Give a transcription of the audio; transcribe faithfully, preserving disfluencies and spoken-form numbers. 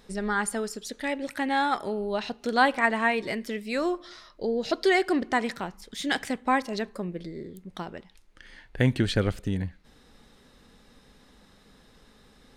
يا جماعة سووا سبسكرايب للقناة وحطوا لايك على هاي الانترفيو وحطوا رأيكم بالتعليقات وشنو أكثر بارت عجبكم بالمقابلة. ثانك يو شرفتيني.